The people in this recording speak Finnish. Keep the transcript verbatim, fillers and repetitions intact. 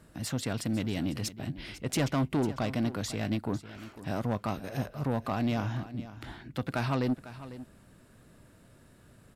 sosiaalisen median niin edespäin. Et sieltä on tullut kaikennäköisiä niin kuin ruoka, ruokaan ja totta kai hallin